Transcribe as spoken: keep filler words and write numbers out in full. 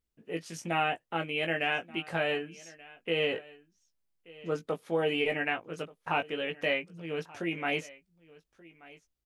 it's just not on the internet because it was before the internet was a popular thing. It was pre-MySpace.